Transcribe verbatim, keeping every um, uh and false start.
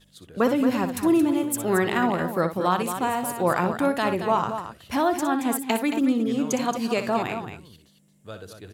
Whether you have twenty minutes or an hour for a Pilates class or outdoor guided walk, Peloton has everything you need to help you get going.